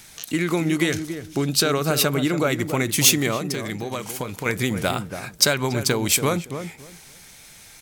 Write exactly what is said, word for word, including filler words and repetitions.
일공육일 문자로 다시 한번 이름과 아이디 보내주시면 저희들이 모바일 쿠폰 보내드립니다. 짧은 문자 오십 원,